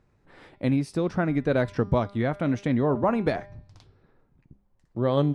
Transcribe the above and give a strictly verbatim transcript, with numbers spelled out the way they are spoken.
And he's still trying to get that extra buck. You have to understand, you're a running back. Run